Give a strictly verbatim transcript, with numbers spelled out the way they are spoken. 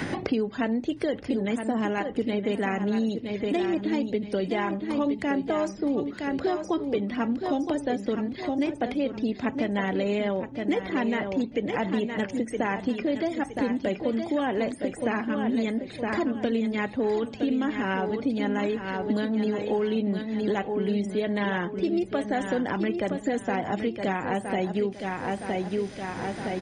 ผิวพรรณที่เกิดขึ้นในสหรัฐอยู่ในเวลานี้ได้เฮ็ดให้เป็นตัวอย่างของการต่อสู้เพื่อความเป็นธรรมของประชาชนในประเทศที่พัฒนาแล้วในฐานะที่เป็นอดีตนักศึกษาที่เคยได้รับทุนไปค้นคว้าและศึกษาหำเรียนขั้นปริญญาโทที่มหาวิทยาลัยเมืองนิวโอร์ลีนส์รัฐลูอิเซียนาที่มีประชาชนอเมริกันเชื้อสายแอฟริกาอาศัยอยู่อาศัยอยู่อาศัย